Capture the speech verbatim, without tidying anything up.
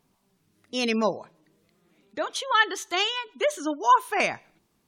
anymore. Don't you understand? This is a warfare.